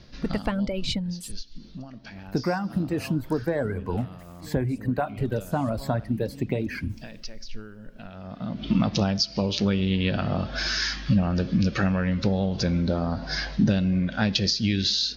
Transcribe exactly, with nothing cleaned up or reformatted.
with the foundations. The ground conditions were variable, so he conducted a thorough site investigation. Texture uh, applied supposedly, uh, you know, the, the primer involved, and uh, then I just use